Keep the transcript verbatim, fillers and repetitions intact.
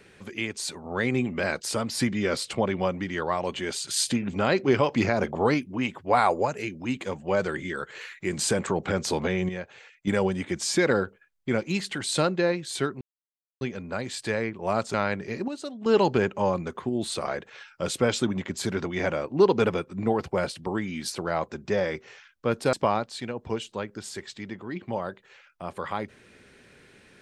It's raining Mets. I'm C B S twenty-one meteorologist Steve Knight. We hope you had a great week. Wow, what a week of weather here in central Pennsylvania. You know, when you consider, you know, Easter Sunday, certainly a nice day, lots of time. It was a little bit on the cool side, especially when you consider that we had a little bit of a northwest breeze throughout the day. But uh, spots, you know, pushed like the sixty degree mark uh, for high